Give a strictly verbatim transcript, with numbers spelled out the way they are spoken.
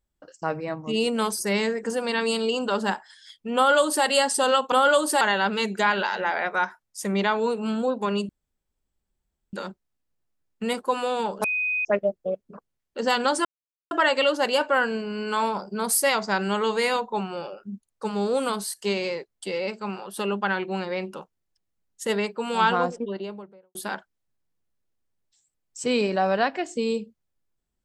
sabíamos. Sí, no sé, es que se mira bien lindo, o sea, no lo usaría solo, no lo usaría para la Met Gala, la verdad. Se mira muy, muy bonito. No es como, o sea, no sé para qué lo usaría, pero no, no sé, o sea, no lo veo como, como unos que, que es como solo para algún evento. Se ve como algo Ajá, que sí. podría volver a usar. Sí, la verdad que sí.